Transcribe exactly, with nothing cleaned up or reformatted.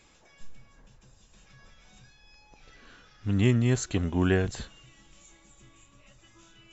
мне не с кем гулять